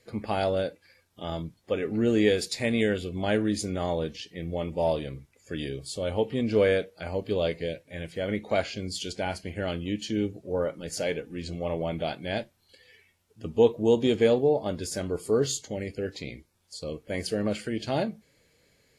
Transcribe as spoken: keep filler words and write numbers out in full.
compile it, um, but it really is ten years of my reason knowledge in one volume for you. So I hope you enjoy it. I hope you like it. And if you have any questions, just ask me here on YouTube or at my site at reason one oh one dot net. The book will be available on December first, twenty thirteen. So thanks very much for your time.